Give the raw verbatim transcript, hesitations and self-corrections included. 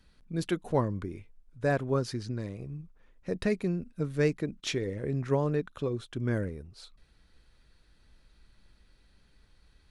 Mister Quarmby, that was his name, had taken a vacant chair and drawn it close to Marian's.